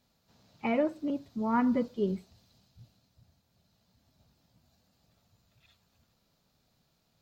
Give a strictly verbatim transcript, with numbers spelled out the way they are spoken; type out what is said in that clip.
Aerosmith won the case.